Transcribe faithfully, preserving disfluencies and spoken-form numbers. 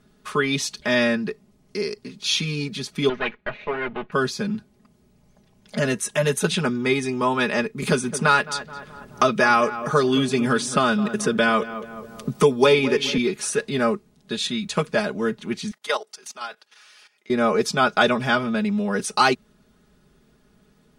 priest, and it, she just feels like a horrible person. And it's and it's such an amazing moment, and because it's not about her losing her son, it's about the way that she, you know, that she took that, where which is guilt. It's not, you know, it's not I don't have him anymore. It's I.